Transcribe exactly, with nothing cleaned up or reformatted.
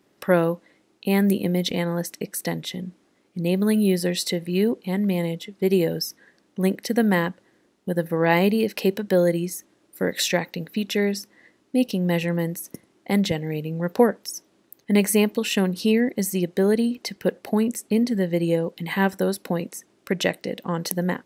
Pro, and the Image Analyst extension, enabling users to view and manage videos linked to the map with a variety of capabilities for extracting features, making measurements, and generating reports. An example shown here is the ability to put points into the video and have those points projected onto the map.